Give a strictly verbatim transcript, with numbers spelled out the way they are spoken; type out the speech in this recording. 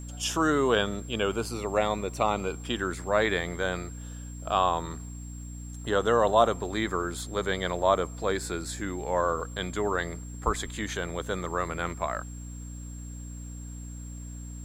true, and you know this is around the time that Peter's writing, then um, you know there are a lot of believers living in a lot of places who are enduring persecution within the Roman Empire.